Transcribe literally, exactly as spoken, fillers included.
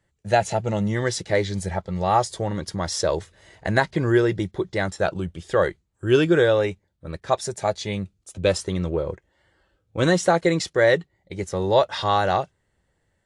That's happened on numerous occasions. It happened last tournament to myself, and that can really be put down to that loopy throat. Really good early, when the cups are touching, it's the best thing in the world. When they start getting spread, it gets a lot harder